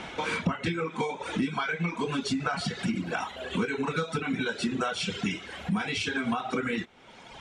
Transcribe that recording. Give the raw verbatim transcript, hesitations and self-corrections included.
പക്ഷികൾക്കോ ഈ മരങ്ങൾക്കൊന്നും ചിന്താശക്തിയില്ല. ഒരു മൃഗത്തിനുമില്ല ചിന്താശക്തി, മനുഷ്യന് മാത്രമേ